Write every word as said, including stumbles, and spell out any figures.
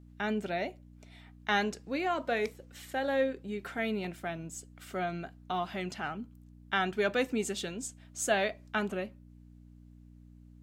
Andrei, and we are both fellow Ukrainian friends from our hometown, and we are both musicians. So, Andrei.